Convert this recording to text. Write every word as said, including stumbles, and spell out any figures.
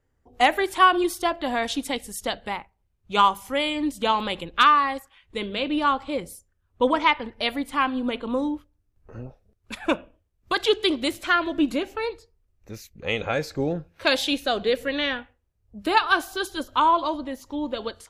Every time you step to her, she takes a step back. Y'all friends, y'all making eyes, then maybe y'all kiss. But what happens every time you make a move? Huh? But you think this time will be different? This ain't high school. Cause she's so different now. There are sisters all over this school that would